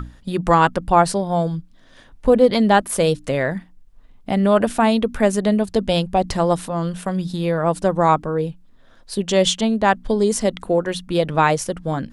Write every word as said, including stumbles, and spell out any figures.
You brought the parcel home, put it in that safe there, and notifying the president of the bank by telephone from here of the robbery, suggesting that police headquarters be advised at once.